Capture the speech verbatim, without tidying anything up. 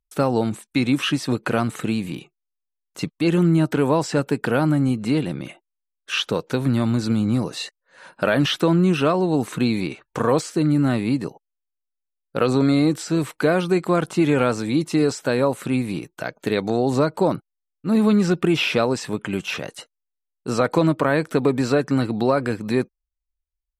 столом, вперившись в экран Фриви. Теперь он не отрывался от экрана неделями. Что-то в нем изменилось. Раньше-то он не жаловал Фриви, просто ненавидел. Разумеется, в каждой квартире развития стоял Фриви, так требовал закон, но его не запрещалось выключать. Законопроект об обязательных благах две...